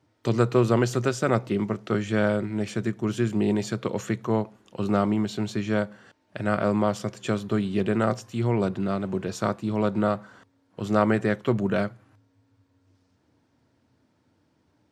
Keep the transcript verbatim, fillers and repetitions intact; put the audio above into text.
Tohleto zamyslete se nad tím, protože než se ty kurzy změní, než se to OFICO oznámí, myslím si, že N A L má snad čas do jedenáctého ledna nebo desátého ledna oznámit, jak to bude.